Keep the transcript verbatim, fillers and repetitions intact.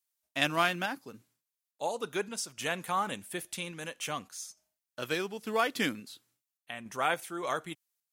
And Ryan Macklin. All the goodness of Gen Con in fifteen-minute chunks. Available through iTunes. And Drive-Thru R P G.